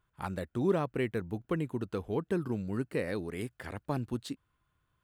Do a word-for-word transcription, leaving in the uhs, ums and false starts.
அந்த tour operator book பண்ணி கொடுத்த ஹோட்டல் ரூம் முழுக்க ஒரே கரப்பான் பூச்சி.